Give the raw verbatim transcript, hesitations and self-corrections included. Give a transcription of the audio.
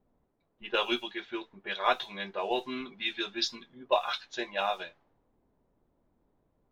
Die darüber geführten Beratungen dauerten, wie wir wissen, über achtzehn Jahre.